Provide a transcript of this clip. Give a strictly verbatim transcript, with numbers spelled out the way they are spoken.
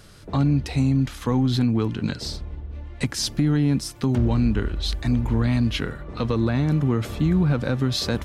untamed frozen wilderness. Experience the wonders and grandeur of a land where few have ever set